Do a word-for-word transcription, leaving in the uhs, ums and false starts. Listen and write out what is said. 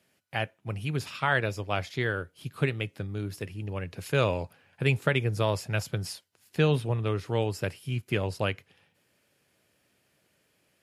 at when he was hired as of last year, he couldn't make the moves that he wanted to fill. I think Freddie Gonzalez in Cespedes fills one of those roles that he feels like